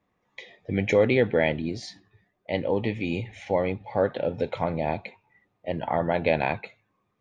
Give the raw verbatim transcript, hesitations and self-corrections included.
The majority are brandies and eau-de-vie, forming part of the Cognac and Armagnac.